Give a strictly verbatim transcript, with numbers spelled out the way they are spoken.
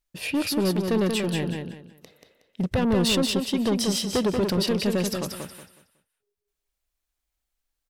Fuir son habitat naturel. Il permet aux scientifiques d'anticiper de potentielles catastrophes.